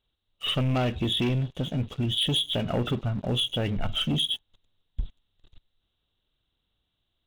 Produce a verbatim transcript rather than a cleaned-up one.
Schon mal gesehen, dass ein Polizist sein Auto beim Aussteigen abschließt?